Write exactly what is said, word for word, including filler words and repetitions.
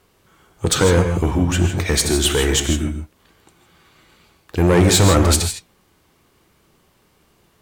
og træer og huse kastede svage skygge. Den var ikke som andre